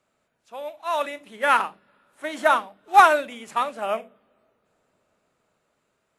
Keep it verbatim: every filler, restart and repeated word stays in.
从奥林匹亚飞向万里长城。